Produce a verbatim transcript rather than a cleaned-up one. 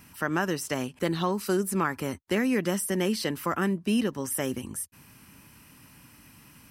for Mother's Day, then Whole Foods Market. They're your destination for unbeatable savings.